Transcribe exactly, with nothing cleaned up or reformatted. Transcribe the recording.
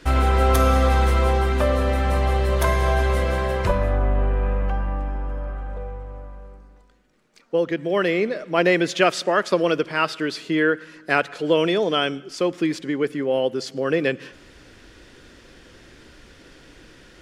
Well, good morning. My name is Jeff Sparks. I'm one of the pastors here at Colonial, and I'm so pleased to be with you all this morning. And